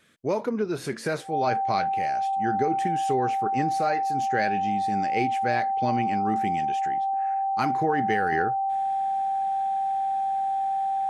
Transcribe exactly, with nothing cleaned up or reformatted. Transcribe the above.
Welcome to the Successful Life Podcast, your go-to source for insights and strategies in the H V A C, plumbing, and roofing industries. I'm Corey Barrier.